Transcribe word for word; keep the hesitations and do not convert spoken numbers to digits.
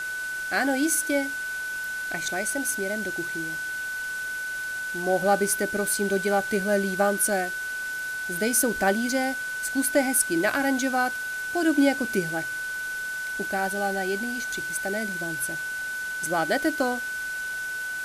Ano, jistě. A šla jsem směrem do kuchyně. Mohla byste prosím dodělat tyhle lívance? Zde jsou talíře, zkuste hezky naaranžovat, podobně jako tyhle. Ukázala na jedny již přichystané lívance. Zvládnete to?